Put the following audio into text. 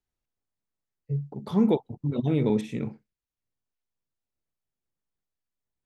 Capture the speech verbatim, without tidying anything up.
え、韓国、何が美味しいの？